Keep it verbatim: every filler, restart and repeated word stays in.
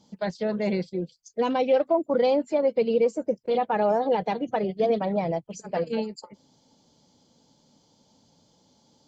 Pasión de Jesús. La mayor concurrencia de feligreses se espera para horas de la tarde y para el día de mañana.